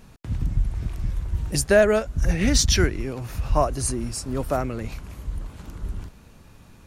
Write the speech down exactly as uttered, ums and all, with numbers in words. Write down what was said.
Is there a, a history of heart disease in your family?